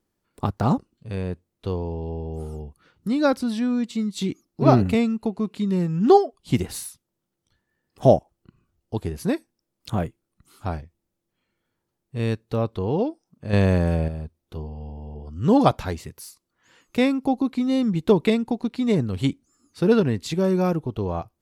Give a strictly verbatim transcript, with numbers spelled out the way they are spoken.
あったえー、っとにがつじゅういちにちは建国記念の日です。はあ、OK ですね。はいはい。えー、っとあとえー、っとのが大切。建国記念日と建国記念の日、それぞれに違いがあることは